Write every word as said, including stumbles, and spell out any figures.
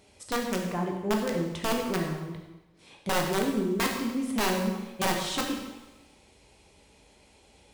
Stirford got it over and turned it round, and then he lifted his head and shook it